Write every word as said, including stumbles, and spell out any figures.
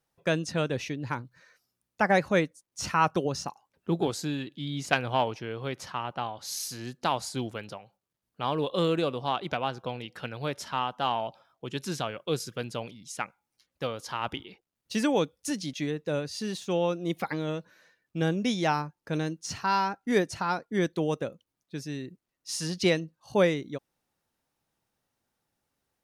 跟车的巡航大概会差多少？如果是一一三的话，我觉得会差到十到十五分钟。然后如果二二六的话，一百八十公里可能会差到，我觉得至少有二十分钟以上的差别。其实我自己觉得是说，你反而能力啊，可能差越差越多的，就是时间会有